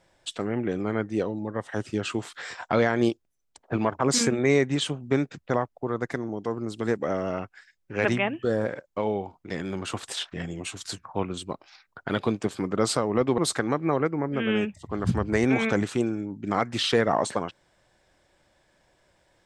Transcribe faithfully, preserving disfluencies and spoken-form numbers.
مش تمام، لان انا دي اول مره في حياتي اشوف، او يعني المرحله مم. السنيه دي اشوف بنت بتلعب كوره. ده كان الموضوع بالنسبه لي يبقى ده بجد. غريب. اه أوه، لان ما شفتش، يعني ما شفتش خالص بقى. انا كنت في مدرسه اولاد وبنات، بس كان مبنى اولاد ومبنى بنات، مم. فكنا في مبنيين مم. مختلفين، بنعدي الشارع اصلا.